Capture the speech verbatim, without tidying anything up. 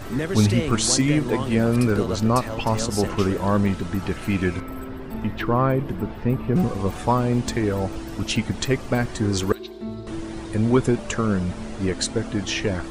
When he perceived again that it was not possible for the army to be defeated, he tried to bethink him of a fine tale which he could take back to his regiment, and with it turn the expected shaft